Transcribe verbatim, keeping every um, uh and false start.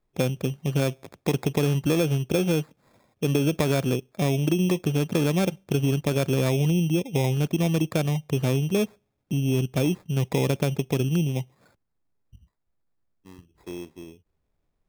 tanto. O sea, porque por ejemplo las empresas, en vez de pagarle a un gringo que sabe programar, prefieren pagarle a un indio o a un latinoamericano que sabe inglés, y el país no cobra tanto por el mínimo. Sí, sí.